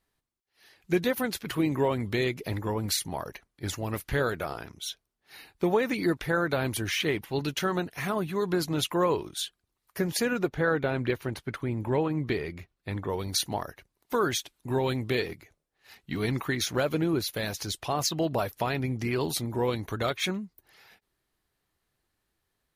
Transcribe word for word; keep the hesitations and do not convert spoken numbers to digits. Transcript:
The difference between growing big and growing smart is one of paradigms. The way that your paradigms are shaped will determine how your business grows. Consider the paradigm difference between growing big and growing smart. First, growing big. You increase revenue as fast as possible by finding deals and growing production.